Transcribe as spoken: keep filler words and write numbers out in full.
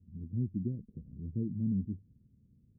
But how to get there without money? Just